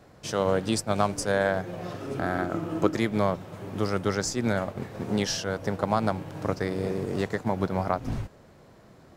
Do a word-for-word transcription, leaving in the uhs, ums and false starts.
Що дійсно нам це потрібно дуже-дуже сильно, ніж тим командам, проти яких ми будемо грати.